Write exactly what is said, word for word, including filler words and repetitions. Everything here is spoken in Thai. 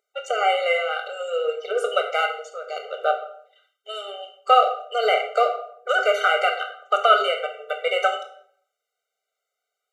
เข้าใจเลยอ่ะเออคิดรู้สึกเหมือนกันเหมือนกันเหมือนแบบอืมก็นั่นแหละก็รู้สึกคล้ายๆกันอ่ะเพราะตอนเรียนมันมันไม่ได้ต้อง